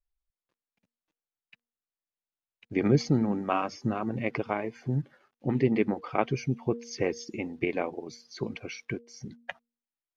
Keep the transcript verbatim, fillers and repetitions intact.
Wir müssen nun Maßnahmen ergreifen, um den demokratischen Prozess in Belarus zu unterstützen.